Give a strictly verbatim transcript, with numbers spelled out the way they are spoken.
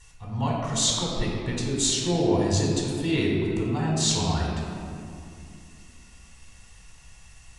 A microscopic bit of straw has interfered with the landslide.